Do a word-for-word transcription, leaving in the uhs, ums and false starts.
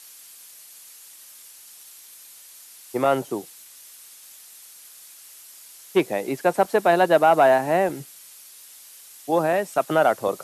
हिमांशु। ठीक है, इसका सबसे पहला जवाब आया है वो है सपना राठौर का।